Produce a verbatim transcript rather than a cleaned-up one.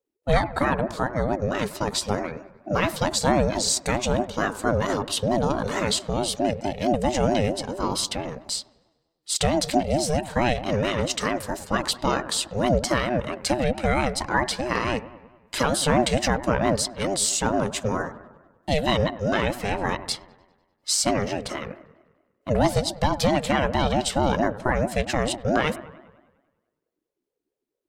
I'm proud to partner with MyFlex Learning. MyFlex Learning is a scheduling platform that helps middle and high schools meet the individual needs of all students. Students can easily create and manage time for flex blocks, win time, activity periods, R T I, counselor and teacher appointments, and so much more. Even my favorite, Synergy Time. And with its built-in accountability tool and reporting features, my